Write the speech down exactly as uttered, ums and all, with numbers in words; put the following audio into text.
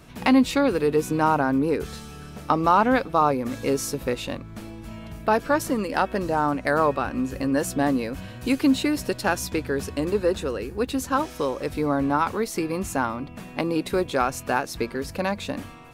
and ensure that it is not on mute. A moderate volume is sufficient. By pressing the up and down arrow buttons in this menu, you can choose to test speakers individually, which is helpful if you are not receiving sound and need to adjust that speaker's connection.